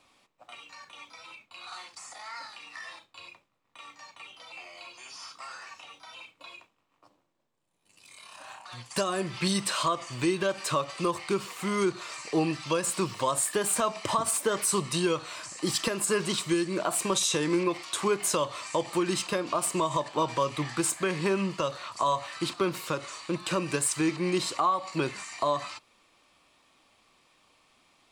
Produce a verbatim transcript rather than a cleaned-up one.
Dein Beat hat weder Takt noch Gefühl. Und weißt du was, deshalb passt er zu dir. Ich cancel dich wegen Asthma-Shaming auf Twitter, obwohl ich kein Asthma hab, aber du bist behindert. Ah, ich bin fett und kann deswegen nicht atmen. Ah,